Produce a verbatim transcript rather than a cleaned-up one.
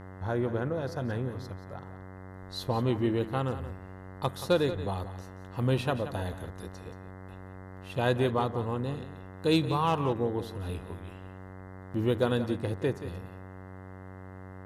भाइयों बहनों, ऐसा नहीं हो सकता। स्वामी विवेकानंद अक्सर एक बात हमेशा बताया करते थे, शायद ये बात उन्होंने कई बार लोगों को सुनाई होगी। विवेकानंद जी कहते थे,